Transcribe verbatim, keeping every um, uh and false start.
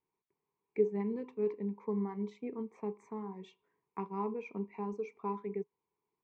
Gesendet wird in Kurmandschi und Zazaisch, arabisch- und persischsprachige